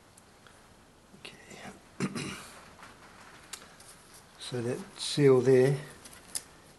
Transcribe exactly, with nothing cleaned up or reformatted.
Okay. So that seal there